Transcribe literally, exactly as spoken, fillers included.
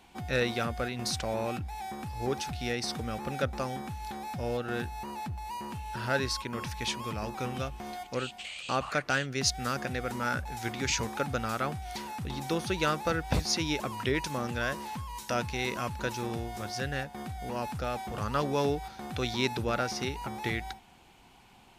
यहाँ पर इंस्टॉल हो चुकी है। इसको मैं ओपन करता हूँ और हर इसकी नोटिफिकेशन को अलाउ करूँगा और आपका टाइम वेस्ट ना करने पर मैं वीडियो शॉर्टकट बना रहा हूँ। दोस्तों यहाँ पर फिर से ये अपडेट मांग रहा है ताकि आपका जो वर्ज़न है वो आपका पुराना हुआ हो तो ये दोबारा से अपडेट